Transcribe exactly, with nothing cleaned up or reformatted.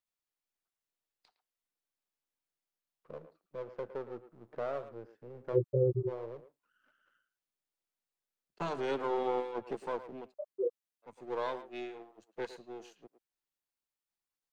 Pronto, no setor de, de carros, assim, está a Está a ver o, aqui a falar como está configurado e os preços dos.